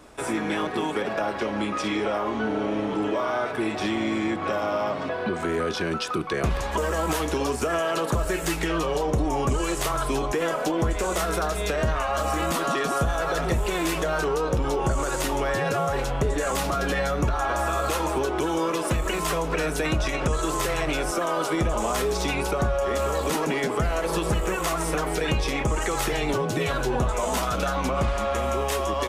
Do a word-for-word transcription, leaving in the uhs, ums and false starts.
Cimento, verdade ou mentira, o mundo acredita no viajante do tempo. Foram muitos anos, quase fiquei louco no espaço-tempo, em todas as terras. E noite sabe que aquele garoto é mais que um herói, ele é uma lenda. Passado ou futuro sempre estão presentes, todos terem sons viram a extinção. Em todo o universo sempre eu passo à frente, porque eu tenho o tempo na palma da mão.